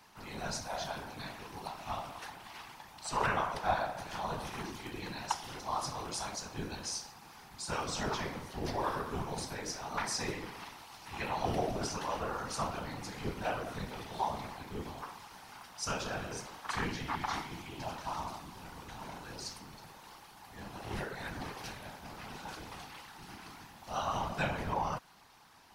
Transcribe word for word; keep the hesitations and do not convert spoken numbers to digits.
D N S dash admin at google dot com. So right off the bat, how to use D N S, there's lots of other sites that do this. So searching for Google space L L C, you get a whole list of other subdomains that you would never think of belonging to Google, such as two G G P P dot com, whatever the hell it is. You know, here and um, then we go on.